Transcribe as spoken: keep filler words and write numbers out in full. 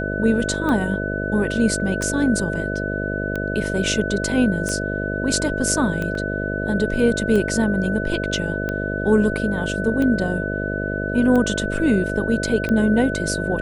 we retire, or at least make signs of it. If they should detain us, we step aside and appear to be examining a picture or looking out of the window, in order to prove that we take no notice of what